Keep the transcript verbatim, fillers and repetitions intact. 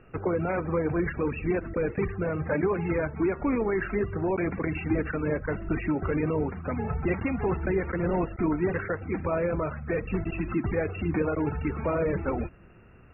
Такою назвою вийшла ў свет паэтычная анталогія, у якую ўвайшлі творы, прысвечаныя Кастусю Каліноўскаму, якім паўстае Каліноўскі ў вершах і паэмах пяцідзесяці пяці беларускіх паэтаў.